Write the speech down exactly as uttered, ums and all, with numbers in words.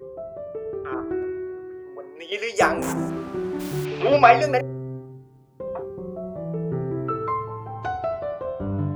อ่ะวันนี้หรือยังรู้ไหมเรื่องนั้น